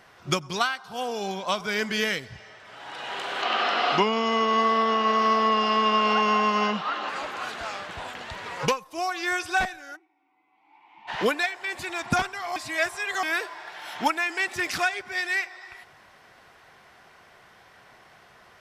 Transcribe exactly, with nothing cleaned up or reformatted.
the black hole of the N B A. Boo. But four years later, when they mention the Thunder, when they mention Clay Bennett,